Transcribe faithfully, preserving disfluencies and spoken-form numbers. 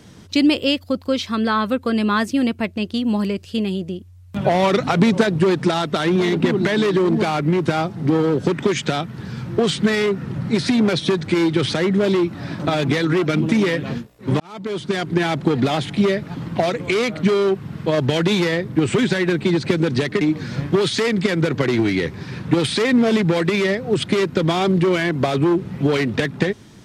जिनमें एक खुदकुश हमलावर को नमाजियों ने पटने की मोहलत ही नहीं दी। और अभी तक जो इतलात आई हैं कि पहले जो उनका आदमी था जो खुदकुश था, उसने इसी मस्जिद की जो साइड वाली गैलरी बनती है वहाँ पे उसने अपने आप को ब्लास्ट किया है, और एक जो बॉडी है जो सुइसाइडर की जिसके अंदर जैकेट थी वो सेन के अंदर पड़ी हुई है। जो सेन वाली बॉडी है उसके तमाम जो हैं बाजू वो इंटैक्ट है।